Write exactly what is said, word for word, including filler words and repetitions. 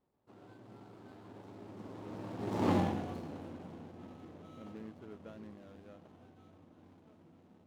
Unlimited dining area.